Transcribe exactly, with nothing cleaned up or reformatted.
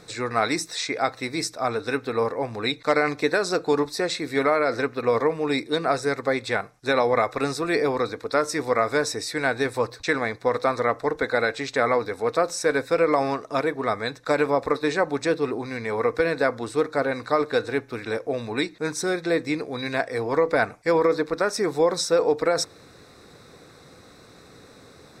jurnalist și activist al drepturilor omului, care anchetează corupția și violarea drepturilor omului în Azerbaidjan. De la ora prânzului, eurodeputații vor avea sesiunea de vot. Cel mai important raport pe care aceștia l-au de votat se referă la un regulament care va proteja bugetul Uniunii Europene de abuzuri care încalcă drepturile omului în țările din Uniunea Europeană. Eurodeputații vor să oprească